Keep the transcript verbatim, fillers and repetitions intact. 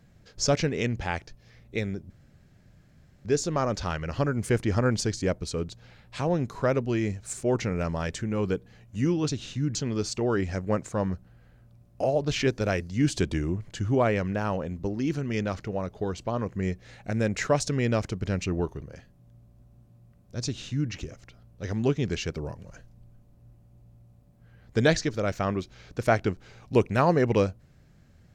such an impact in this amount of time, in one hundred fifty, one hundred sixty episodes. How incredibly fortunate am I to know that you listen to a huge chunk of the story have went from all the shit that I used to do to who I am now, and believe in me enough to want to correspond with me, and then trust in me enough to potentially work with me. That's a huge gift. Like, I'm looking at this shit the wrong way. The next gift that I found was the fact of, look, now I'm able to